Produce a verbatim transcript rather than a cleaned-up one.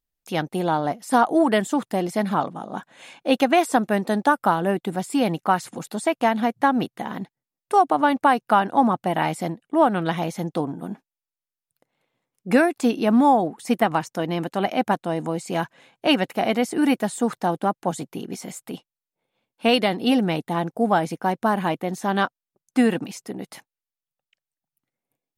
lattian tilalle saa uuden suhteellisen halvalla, eikä vessanpöntön takaa löytyvä sienikasvusto sekään haittaa mitään. Tuopa vain paikkaan omaperäisen, luonnonläheisen tunnun. Gertie ja Moe sitä vastoin eivät ole epätoivoisia, eivätkä edes yritä suhtautua positiivisesti. Heidän ilmeitään kuvaisi kai parhaiten sana tyrmistynyt.